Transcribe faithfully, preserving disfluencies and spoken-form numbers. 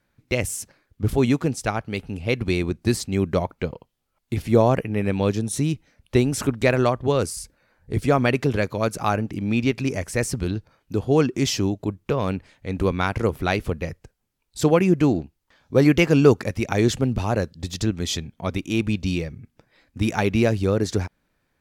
tests before you can start making headway with this new doctor. If you're in an emergency, things could get a lot worse. If your medical records aren't immediately accessible, the whole issue could turn into a matter of life or death. So what do you do? Well, you take a look at the Ayushman Bharat Digital Mission, or the A B D M. The idea here is to have